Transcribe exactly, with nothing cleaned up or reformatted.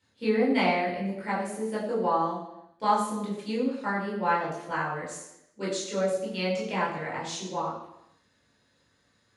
Here and there, in the crevices of the wall, blossomed a few hardy wild flowers, which Joyce began to gather as she walked.